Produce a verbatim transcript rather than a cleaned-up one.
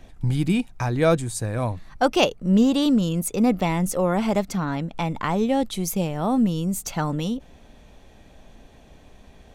미리 알려주세요. Okay, 미리 means in advance or ahead of time, and 알려주세요 means tell me.